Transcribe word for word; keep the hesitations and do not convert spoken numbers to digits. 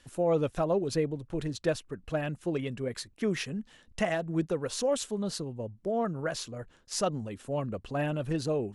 Before the fellow was able to put his desperate plan fully into execution, Tad, with the resourcefulness of a born wrestler, suddenly formed a plan of his own.